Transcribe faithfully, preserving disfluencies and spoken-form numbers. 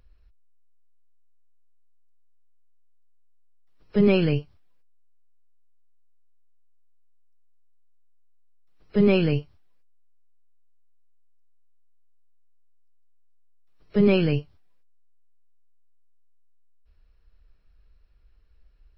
Benali. Benali. Benali.